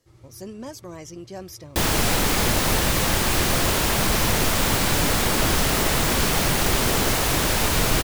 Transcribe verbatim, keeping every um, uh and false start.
and mesmerizing gemstones.